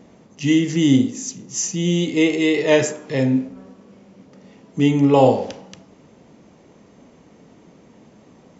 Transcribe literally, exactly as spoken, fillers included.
G V, C A A S and MINLAW